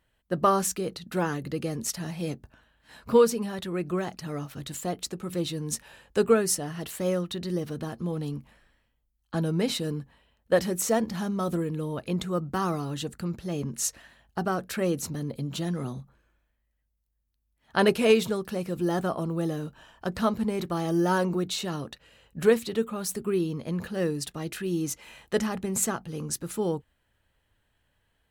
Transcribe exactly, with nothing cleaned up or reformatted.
The basket dragged against her hip, causing her to regret her offer to fetch the provisions the grocer had failed to deliver that morning, an omission that had sent her mother-in-law into a barrage of complaints about tradesmen in general. An occasional click of leather on willow, accompanied by a languid shout, drifted across the green enclosed by trees that had been saplings before.